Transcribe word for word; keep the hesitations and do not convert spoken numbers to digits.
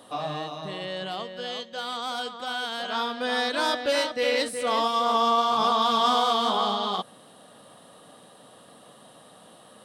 थे रब दा करम रब दे सो